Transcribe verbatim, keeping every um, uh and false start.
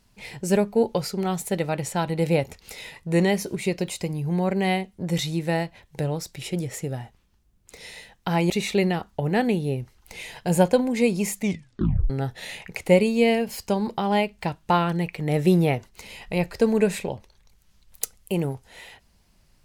z roku osmnáct set devadesát devět. Dnes už je to čtení humorné, dříve bylo spíše děsivé. A přišli na onanii. Za to může jistý, který je v tom ale kapánek nevinně. Jak k tomu došlo? Inu.